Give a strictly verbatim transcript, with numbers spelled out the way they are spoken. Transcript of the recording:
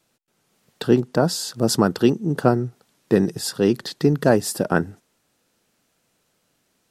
Trinkt das, was man trinken kann, denn es regt den Geiste an.